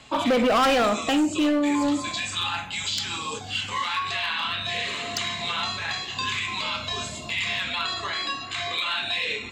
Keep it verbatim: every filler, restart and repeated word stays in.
Baby oil, thank you.